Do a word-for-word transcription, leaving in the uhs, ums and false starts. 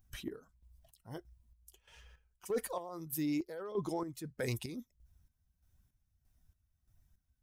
appear. All right. Click on the arrow going to banking.